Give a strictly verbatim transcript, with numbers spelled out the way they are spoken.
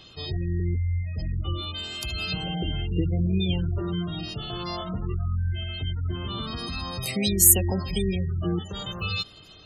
devenir, puis s'accomplir.